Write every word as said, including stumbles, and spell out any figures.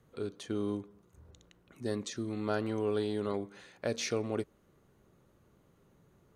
uh, to than to manually, you know, add shell modifiers.